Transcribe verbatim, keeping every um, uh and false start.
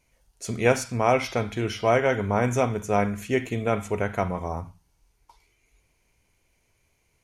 Zum ersten Mal stand Til Schweiger gemeinsam mit seinen vier Kindern vor der Kamera.